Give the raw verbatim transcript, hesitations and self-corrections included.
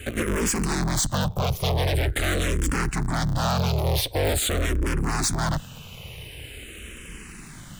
And then recently we spoke with one of our colleagues, Doctor Greg Ballin, who's also at Midwest Medical.